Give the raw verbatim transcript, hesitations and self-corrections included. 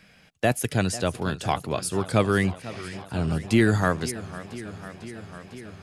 That's the kind of stuff we're going to talk about. So we're covering, I don't know, deer harvest,